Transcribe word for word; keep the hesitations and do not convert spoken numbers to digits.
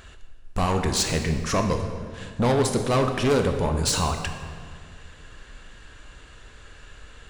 bowed his head in trouble, nor was the cloud cleared upon his heart.